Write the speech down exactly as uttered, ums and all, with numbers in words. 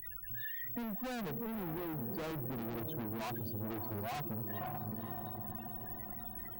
And granted, any really does get a little too raucous a little too often.